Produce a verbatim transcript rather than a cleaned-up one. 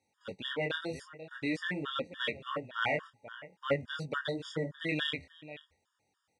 That is this thing like that that this balance should be like like